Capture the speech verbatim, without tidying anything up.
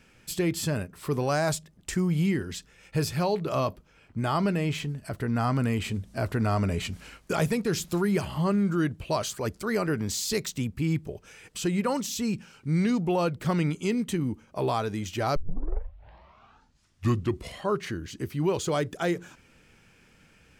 State Senate for the last two years has held up nomination after nomination after nomination. I think there's three hundred plus, like three hundred sixty people. So you don't see new blood coming into a lot of these jobs. The departures, if you will. So I, I